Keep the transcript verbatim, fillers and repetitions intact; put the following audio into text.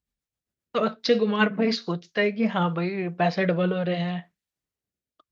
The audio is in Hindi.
तो अक्षय कुमार भाई सोचता है कि हाँ भाई पैसे डबल हो रहे हैं।